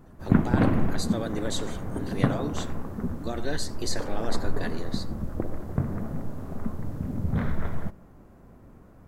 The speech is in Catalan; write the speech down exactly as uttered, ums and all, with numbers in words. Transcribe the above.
Al parc es troben diversos rierols, gorgues i serralades calcàries.